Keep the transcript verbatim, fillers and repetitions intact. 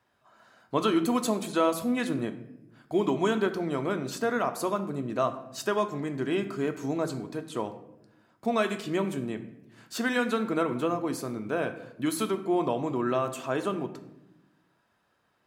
먼저 유튜브 청취자 송예준님. 고 노무현 대통령은 시대를 앞서간 분입니다. 시대와 국민들이 그에 부응하지 못했죠. 콩아이디 김영준님. 십일 년 전 그날 운전하고 있었는데 뉴스 듣고 너무 놀라 좌회전 못...